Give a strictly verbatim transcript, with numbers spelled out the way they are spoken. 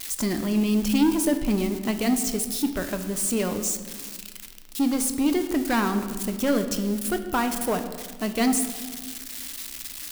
obstinately maintained his opinion against his keeper of the seals. He disputed the ground with the guillotine foot by foot against